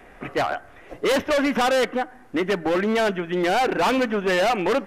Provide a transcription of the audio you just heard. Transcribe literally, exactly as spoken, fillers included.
ਏਸ ਤੋਂ ਅਸੀਂ ਸਾਰੇ ਇੱਕ नहीं तो बोलियां जुदियां रंग जुदे आ मुड़